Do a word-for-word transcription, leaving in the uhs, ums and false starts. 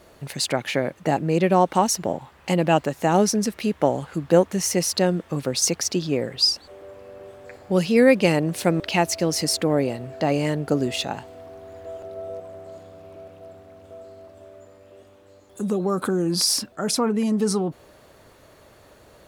infrastructure that made it all possible, and about the thousands of people who built the system over sixty years. We'll hear again from Catskills historian Diane Galusha. The workers are sort of the invisible